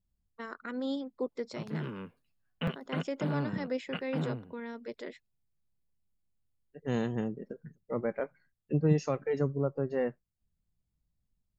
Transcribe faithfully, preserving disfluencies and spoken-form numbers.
আ আমি করতে চাই না। আ তার চাইতে মনে হয় বেসরকারি জব করা বেটার। হ্যাঁ হ্যাঁ, যেটা বেটার। কিন্তু এই সরকারি জব গুলাতে যে